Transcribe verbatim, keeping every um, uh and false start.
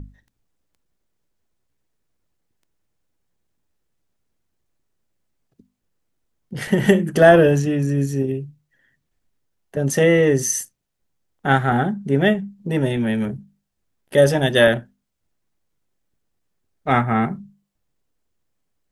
Claro, sí, sí, sí. Entonces, ajá, dime, dime, dime, dime. ¿Qué hacen allá? Ajá.